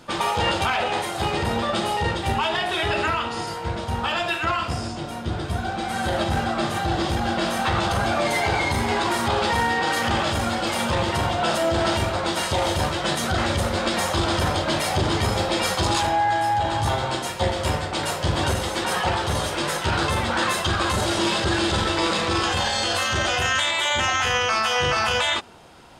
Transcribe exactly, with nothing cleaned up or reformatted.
Hi. I like to hit the drums. I like the drums.